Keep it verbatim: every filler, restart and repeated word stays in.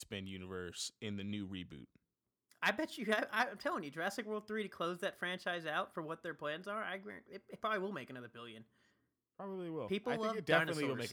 X-Men universe in the new reboot. I bet you, I, I'm telling you, Jurassic World three to close that franchise out for what their plans are, I agree, it, it probably will make another billion. Probably will. People I love think it definitely dinosaurs. Will make